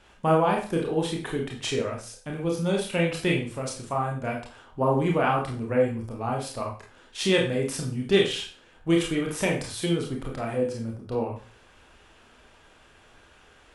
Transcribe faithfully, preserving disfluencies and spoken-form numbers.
My wife did all she could to cheer us, and it was no strange thing for us to find that while we were out in the rain with the livestock, she had made some new dish, which we would scent as soon as we put our heads in at the door.